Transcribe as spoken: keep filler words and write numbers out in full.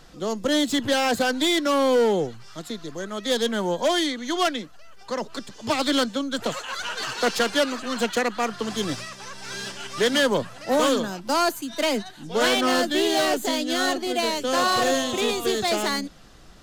Don Príncipe Sandino. Así te, buenos días de nuevo. Oye, Giovanni. Carajo, ¿qué te pasa adelante? ¿Dónde estás? Estás chateando con esa charaparto, ¿me tienes? De nuevo. Uno, dos y tres. Buenos, Buenos días, señor director, Príncipe Sandino.